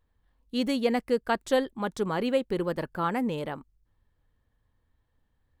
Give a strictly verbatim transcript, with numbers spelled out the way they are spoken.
இது எனக்கு கற்றல் மற்றும் அறிவைப் பெறுவதற்கான நேரம்.